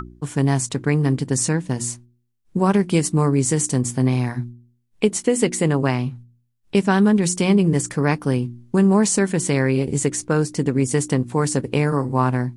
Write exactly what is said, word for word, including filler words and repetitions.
finesse to bring them to the surface. Water gives more resistance than air. It's physics in a way. If I'm understanding this correctly, when more surface area is exposed to the resistant force of air or water,